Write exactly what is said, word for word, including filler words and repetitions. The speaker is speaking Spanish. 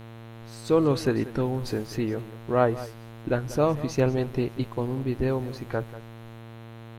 Solo se editó un sencillo, "Rise", lanzado oficialmente y con un video musical.